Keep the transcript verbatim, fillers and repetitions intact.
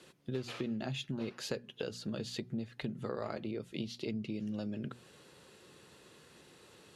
It has been nationally accepted as the most significant variety of East Indian lemongrass.